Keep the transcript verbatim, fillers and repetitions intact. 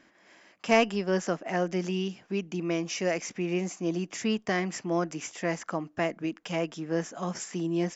Caregivers of elderly with dementia experience nearly three times more distress compared with caregivers of seniors